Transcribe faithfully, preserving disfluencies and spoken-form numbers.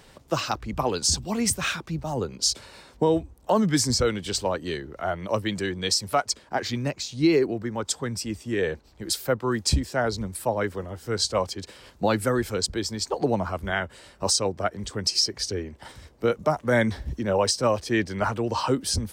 the happy balance. So what is the happy balance? Well, I'm a business owner just like you, and I've been doing this. In fact, actually next year will be my twentieth year. It was February two thousand five when I first started my very first business, not the one I have now. I sold that in twenty sixteen. But back then, you know, I started and I had all the hopes and